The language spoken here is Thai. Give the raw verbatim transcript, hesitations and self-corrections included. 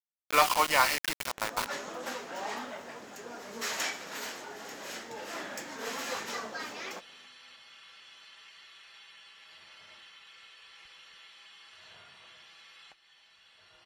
แล้วเขาย้ายให้พี่ไปทำอะไรบ้าง